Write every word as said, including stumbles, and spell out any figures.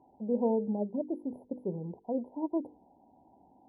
Behold, magnificent Switzerland! I travelled